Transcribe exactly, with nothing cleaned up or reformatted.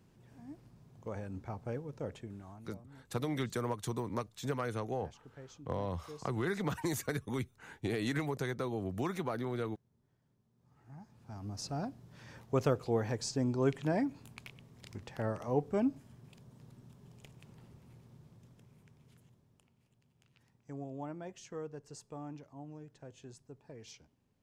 그 자동 결제로 막 저도 막 진짜 많이 사고 어, 아, 왜 이렇게 많이 사냐고 예, 일을 못 하겠다고 뭐 이렇게 많이 오냐고. Found my side. With our chlorhexidine gluconate, we tear open. And we'll want to make sure that the sponge only touches the patient.